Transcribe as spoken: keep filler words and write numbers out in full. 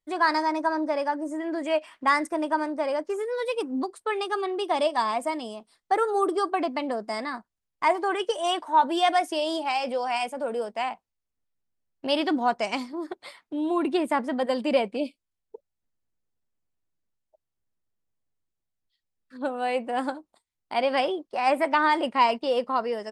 तुझे गाना गाने का मन करेगा, किसी दिन तुझे डांस करने का मन करेगा, किसी दिन तुझे बुक्स पढ़ने का मन भी करेगा, ऐसा नहीं है, पर वो मूड के ऊपर डिपेंड होता है ना। ऐसा थोड़ी कि एक हॉबी है बस यही है जो है, ऐसा थोड़ी होता है। मेरी तो बहुत है मूड के हिसाब से बदलती रहती है। वही तो। अरे भाई क्या ऐसा कहाँ लिखा है कि एक हॉबी हो सकती